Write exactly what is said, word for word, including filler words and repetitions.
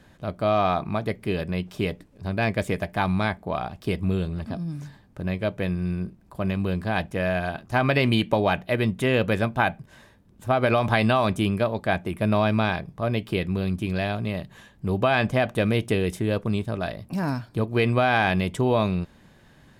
แล้วก็มักจะเกิดในเขตทางด้านเกษตรกรรมมากกว่าเขตเมืองนะครับเพราะนั้นก็เป็นคนในเมืองเขาอาจจะถ้าไม่ได้มีประวัติแอดเวนเจอร์ไปสัมผัสสภาพแวดล้อมภายนอกจริงก็โอกาสติดก็น้อยมากเพราะในเขตเมืองจริงแล้วเนี่ยหนูบ้านแทบจะไม่เจอเชื้อพวกนี้เท่าไหร่ยกเว้นว่าในช่วง